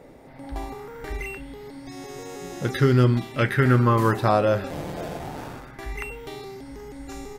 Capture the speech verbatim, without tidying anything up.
Akuna, Akuna Matata.